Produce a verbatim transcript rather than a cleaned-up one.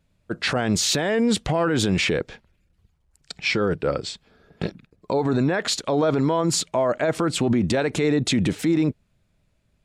transcends partisanship. Sure it does. Over the next eleven months, our efforts will be dedicated to defeating